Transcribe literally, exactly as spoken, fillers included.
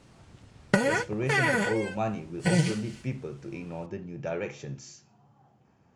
Desperation to borrow money will also lead people to ignore the new directions.